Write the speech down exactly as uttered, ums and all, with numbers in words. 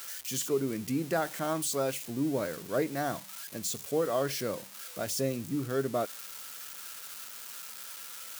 Just go to Indeed.com slash Blue Wire right now and support our show by saying you heard about